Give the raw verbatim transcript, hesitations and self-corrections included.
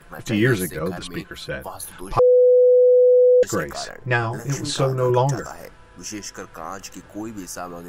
A few years ago, the speaker said, disgrace. Now, it was so no longer.